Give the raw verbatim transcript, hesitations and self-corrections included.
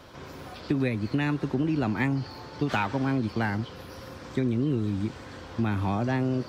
Tôi về Việt Nam tôi cũng đi làm ăn, tôi tạo công ăn việc làm cho những người mà họ đang